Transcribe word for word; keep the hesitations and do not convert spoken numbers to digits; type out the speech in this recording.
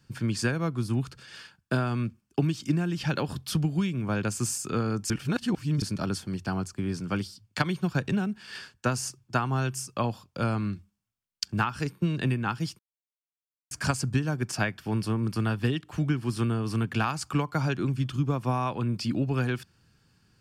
für mich selber gesucht, ähm, um mich innerlich halt auch zu beruhigen, weil das ist, äh, das sind alles für mich damals gewesen, weil ich kann mich noch erinnern, dass damals auch ähm, Nachrichten, in den Nachrichten krasse Bilder gezeigt wurden, so mit so einer Weltkugel, wo so eine, so eine Glasglocke halt irgendwie drüber war und die obere Hälfte